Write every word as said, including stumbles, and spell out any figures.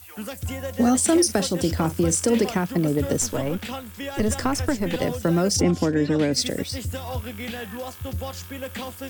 While some specialty coffee is still decaffeinated this way, it is cost prohibitive for most importers or roasters.